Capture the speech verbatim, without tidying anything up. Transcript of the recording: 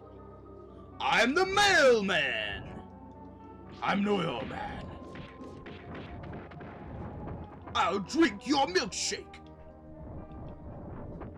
I'm the mailman! I'm the mailman. I'll drink your milkshake.